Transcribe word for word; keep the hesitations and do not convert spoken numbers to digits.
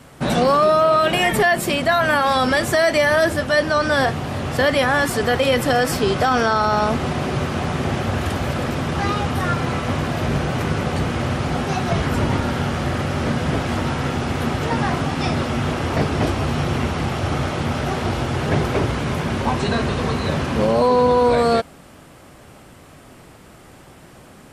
哦，列车启动了，我们十二点二十分钟的十二点二十的列车启动了。哦。